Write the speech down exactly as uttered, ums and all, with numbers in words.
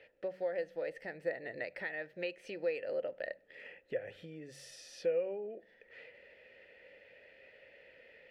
before his voice comes in, and it kind of makes you wait a little bit. Yeah, he's so...